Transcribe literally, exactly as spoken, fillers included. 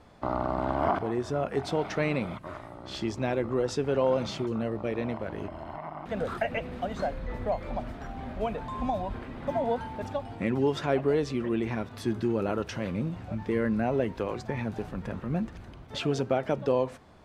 But it's, uh, it's all training. She's not aggressive at all, and she will never bite anybody. You can do it. Hey, hey, on your side. Girl, come on. Wound it. Come on, Wolf. Come on, Wolf. Let's go. In wolves hybrids, you really have to do a lot of training. They are not like dogs. They have different temperament. She was a backup dog.